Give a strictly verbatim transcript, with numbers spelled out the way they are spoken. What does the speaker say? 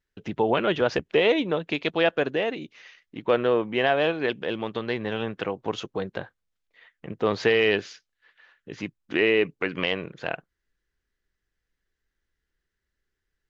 El tipo, bueno, yo acepté y no, ¿qué, qué podía perder? Y, y cuando viene a ver, el, el montón de dinero le entró por su cuenta. Entonces, eh, sí, eh, pues, men, o sea,